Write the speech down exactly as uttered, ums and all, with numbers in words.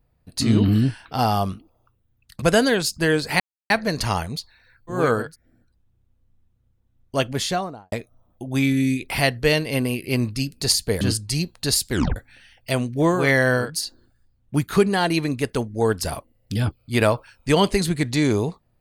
too. Mm-hmm. Um, but then there's there's have been times where, like Michelle and I, we had been in a, in deep despair, just deep despair, and words we could not even get the words out. Yeah, you know, the only things we could do